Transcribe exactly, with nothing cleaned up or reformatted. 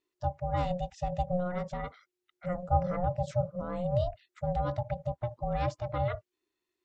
তো পুরো এদিক সেদিক নড়াচড়া, ভাগ্য ভালো কিছু হয়নি, শুধুমাত্র পিকনিকটা করে আসতে পারলাম।